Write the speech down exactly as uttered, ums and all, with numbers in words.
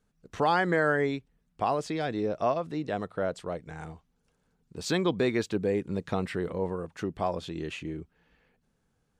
the primary policy idea of the Democrats right now, the single biggest debate in the country over a true policy issue,